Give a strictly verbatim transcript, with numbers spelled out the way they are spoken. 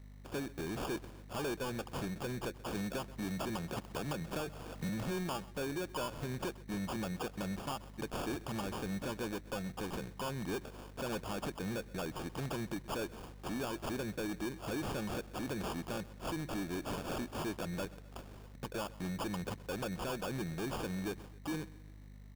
四語說，考慮到目前正值全國原住民及本民週，唔希望對呢一個慶祝原住民族文化、歷史同埋成就嘅活動造成干擾，將會派出警力維持公共秩序，只有指定地點喺上述指定時間先至會實施宵禁令。不過，原住民及本民週委員會成員兼